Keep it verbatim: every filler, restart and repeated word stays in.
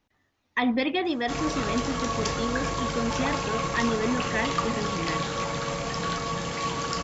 Alberga diversos eventos deportivos y conciertos a nivel local y regional.